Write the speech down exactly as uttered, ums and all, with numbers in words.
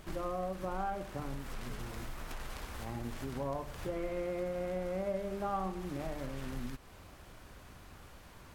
love our country, and to walk Salem Lane.